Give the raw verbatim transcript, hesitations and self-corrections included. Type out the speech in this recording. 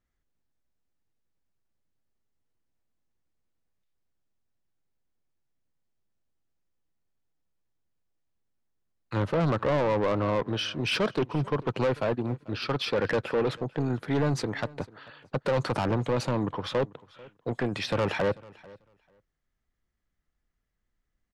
انا فاهمك. اه هو انا مش مش شرط يكون كوربت لايف عادي، ممكن مش شرط شركات خالص، ممكن الفريلانسنج حتى. حتى لو انت اتعلمت مثلا بكورسات، ممكن تشتغل حاجات